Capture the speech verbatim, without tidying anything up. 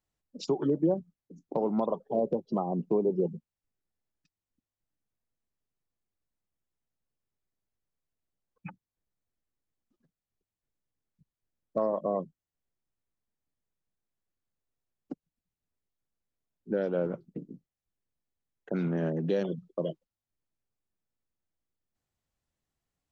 سوق ليبيا. اول مره في حياتي اسمع عن سوق ليبيا ده. اه اه. لا لا لا. كان جامد بصراحه.